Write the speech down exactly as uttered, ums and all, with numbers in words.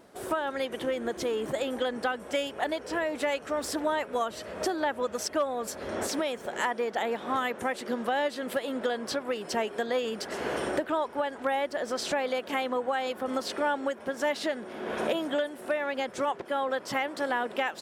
Firmly between the teeth, England dug deep and Itoje crossed to whitewash to level the scores. Smith added a high-pressure conversion for England to retake the lead. The clock went red as Australia came away from the scrum with possession. England, fearing a drop goal attempt, allowed gaps